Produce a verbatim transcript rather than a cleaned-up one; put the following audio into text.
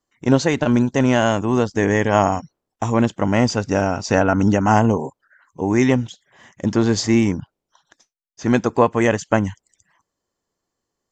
Y no sé, y también tenía dudas de ver a, a jóvenes promesas, ya sea Lamine Yamal o, o Williams. Entonces sí, sí me tocó apoyar a España.